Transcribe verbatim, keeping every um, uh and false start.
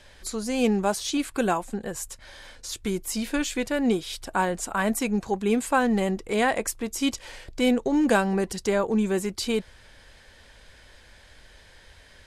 zu sehen, was schiefgelaufen ist. Spezifisch wird er nicht. Als einzigen Problemfall nennt er explizit den Umgang mit der Universität.